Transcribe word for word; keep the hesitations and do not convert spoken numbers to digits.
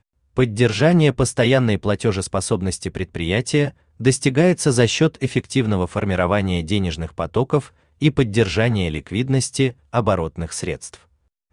Поддержание постоянной платежеспособности предприятия достигается за счет эффективного формирования денежных потоков и поддержания ликвидности оборотных средств.